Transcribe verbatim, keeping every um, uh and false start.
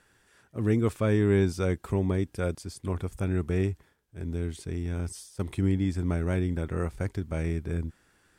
A Ring of Fire is uh, Chromite, uh, just north of Thunder Bay, and there's a uh, some communities in my riding that are affected by it, and